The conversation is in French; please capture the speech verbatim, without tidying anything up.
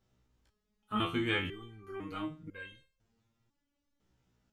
un rue Alioune Blondin, Baye